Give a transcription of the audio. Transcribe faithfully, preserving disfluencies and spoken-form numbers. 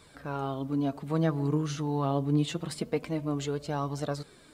alebo nejakú voňavú rúžu, alebo niečo proste pekné v mojom živote, alebo zrazu